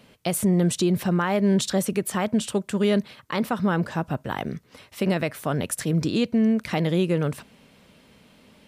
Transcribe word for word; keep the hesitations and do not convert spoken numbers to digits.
Essen im Stehen vermeiden, stressige Zeiten strukturieren, einfach mal im Körper bleiben. Finger weg von extremen Diäten, keine Regeln und